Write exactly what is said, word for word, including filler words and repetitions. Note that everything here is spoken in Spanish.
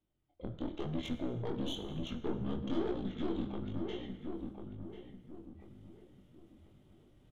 comportándose con varios principalmente a orilla del camino.